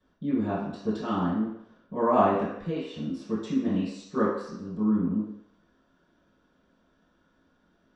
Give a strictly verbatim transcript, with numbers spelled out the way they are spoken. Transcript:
You haven't the time, or I the patience for too many strokes of the broom.